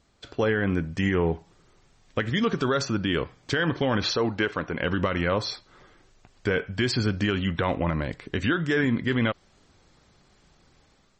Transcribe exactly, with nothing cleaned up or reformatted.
player in the deal, like if you look at the rest of the deal, Terry McLaurin is so different than everybody else that this is a deal you don't want to make. If you're getting giving up